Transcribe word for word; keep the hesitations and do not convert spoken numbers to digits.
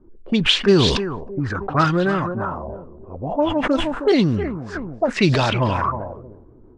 Keep still. He's a climbing out now. Of all the things, what's he got on?